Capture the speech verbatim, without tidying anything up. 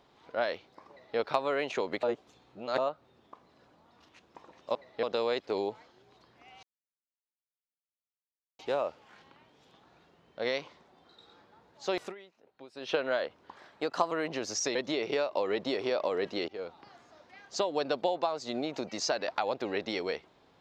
right? Your covering should be all the way to here. Okay, so three position, right? Your covering is the same. Radiate here, or radiate here, or radiate here. So when the ball bounces, you need to decide that I want to radiate away.